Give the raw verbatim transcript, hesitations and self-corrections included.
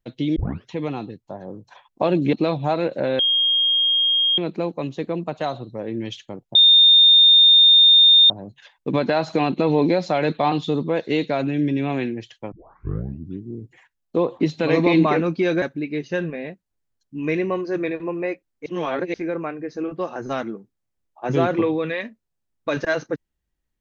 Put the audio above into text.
Team अच्छे बना देता है वो। और मतलब हर अ, मतलब कम से कम पचास रुपए इन्वेस्ट करता है। तो पचास का मतलब हो गया साढ़े पाँच सौ रुपये एक आदमी मिनिमम इन्वेस्ट करता है। तो इस और तरह अब के आप इनके। मानो कि अगर एप्लीकेशन में मिनिमम से मिनिमम में एक अगर मान के चलूँ तो हजार लोग हजार बिल्कुल। लोगों ने पचास